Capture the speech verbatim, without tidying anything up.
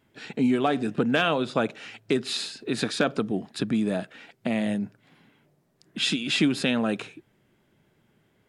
and you're like this. But now it's like it's it's acceptable to be that. And she she was saying like